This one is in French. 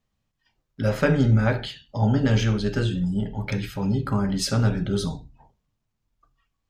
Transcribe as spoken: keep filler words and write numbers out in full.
La famille Mack a emménagé aux États-Unis, en Californie quand Allison avait deux ans.